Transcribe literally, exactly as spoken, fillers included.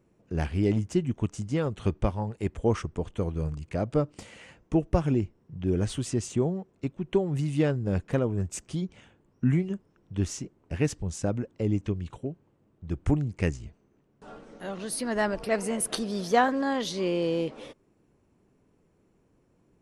la réalité du quotidien entre parents et proches porteurs de handicap. Pour parler de l'association, écoutons Viviane Kalawnski, l'une de ses responsables. Elle est au micro de Pauline Casier. Alors, je suis Madame Kalawnski Viviane, j'ai